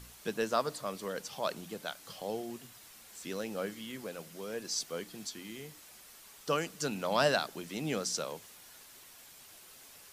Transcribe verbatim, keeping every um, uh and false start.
But there's other times where it's hot and you get that cold feeling over you when a word is spoken to you. Don't deny that within yourself.